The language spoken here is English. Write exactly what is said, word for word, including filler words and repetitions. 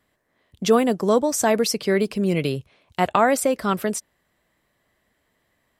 Join a global cybersecurity community at R S A Conference.